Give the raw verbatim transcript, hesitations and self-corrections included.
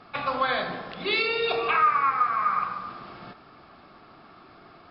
The win. Yeehaw!